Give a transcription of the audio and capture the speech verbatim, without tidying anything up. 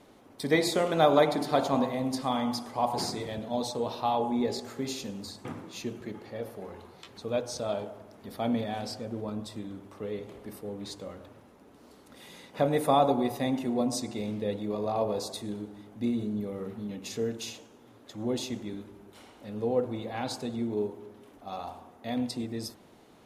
Today's sermon, I'd like to touch on the end times prophecy and also how we as Christians should prepare for it. So that's, uh, if I may ask everyone to pray before we start. Heavenly Father, we thank you once again that you allow us to be in your in your church, to worship you. And Lord, we ask that you will uh, empty this